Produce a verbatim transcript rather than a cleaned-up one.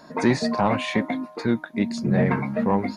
This township took its name from